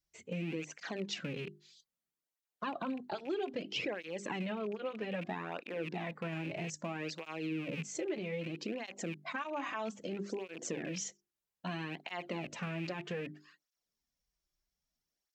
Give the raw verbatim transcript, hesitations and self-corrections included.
in this country. I'm a little bit curious. I know a little bit about your background as far as while you were in seminary, that you had some powerhouse influencers uh, at that time. Doctor